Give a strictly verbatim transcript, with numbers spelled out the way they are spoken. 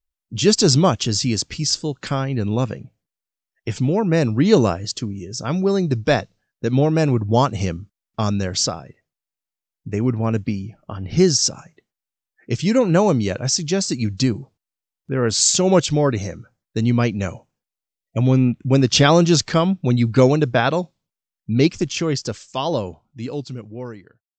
just as much as he is peaceful, kind, and loving. If more men realized who he is, I'm willing to bet that more men would want him on their side. They would want to be on his side. If you don't know him yet, I suggest that you do. There is so much more to him than you might know. And when, when the challenges come, when you go into battle, make the choice to follow the ultimate warrior.